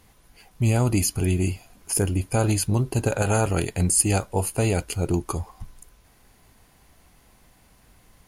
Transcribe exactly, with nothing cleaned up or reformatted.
Mi aŭdis pri li, sed li faris multe da eraroj en sia Orfea traduko.